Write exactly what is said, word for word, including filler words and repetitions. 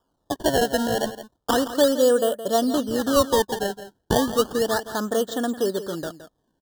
അൽ ഖ്വയ്ദയുടെ രണ്ട് വീഡിയോ ടേപ്പുകൾ അൽ ജസീറ സംപ്രേക്ഷണം ചെയ്തിട്ടുണ്ട്.